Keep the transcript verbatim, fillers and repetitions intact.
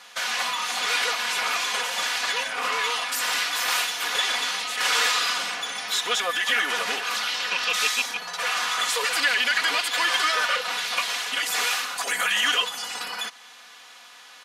少しはできるようだのそいつには田舎で待つ恋人がいない。これが理由だ。